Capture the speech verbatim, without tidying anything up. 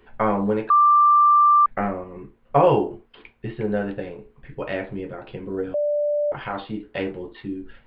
Um, when it um oh, this is another thing. People ask me about Kim Burrell, how she's able to